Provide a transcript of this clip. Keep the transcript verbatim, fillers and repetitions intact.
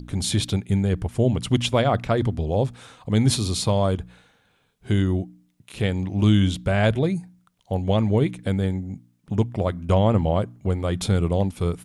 consistent in their performance, which they are capable of. I mean, this is a side who can lose badly on one week and then look like dynamite when they turn it on for